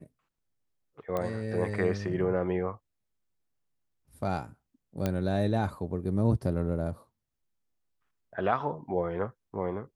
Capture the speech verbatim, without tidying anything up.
Y bueno, tenés que decidir Eh, un amigo. fa. Bueno, la del ajo, porque me gusta el olor a ajo. ¿Al ajo? Bueno, bueno.